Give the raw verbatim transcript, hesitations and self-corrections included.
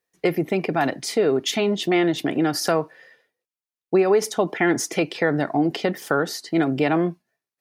if you think about it too, change management, you know, so we always told parents take care of their own kid first, you know, get them